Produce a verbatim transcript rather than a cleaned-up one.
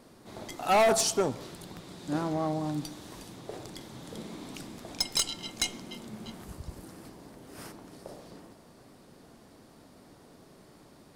Açtım. Tamam.